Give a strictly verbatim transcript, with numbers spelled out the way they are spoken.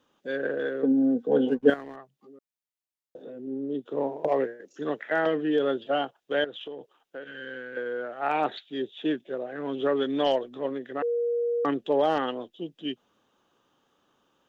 eh, come si chiama? Eh, micro, vabbè, Pino Calvi era già verso eh, Aschi, eccetera, erano già del nord, Gorni Mantovano, tutti